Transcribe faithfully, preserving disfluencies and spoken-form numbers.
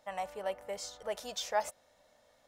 And I feel like this, like he trusts